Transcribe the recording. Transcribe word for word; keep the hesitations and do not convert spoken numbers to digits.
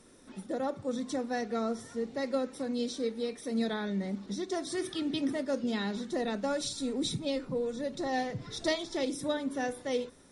z dorobku życiowego, z tego, co niesie wiek senioralny. Życzę wszystkim pięknego dnia, życzę radości, uśmiechu, życzę szczęścia i słońca z tej